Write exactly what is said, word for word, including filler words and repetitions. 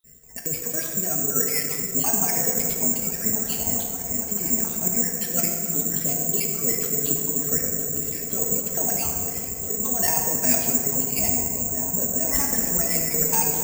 And the first number is one hundred twenty-three percent and one hundred twenty-two percent liquid physical proof. So what's going on? We're going alphabetical and but that happens when you're out of